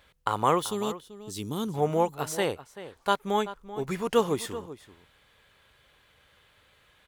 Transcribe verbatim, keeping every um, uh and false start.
আমাৰ ওচৰত যিমান হোমৱৰ্ক আছে তাত মই অভিভূত হৈছোঁ।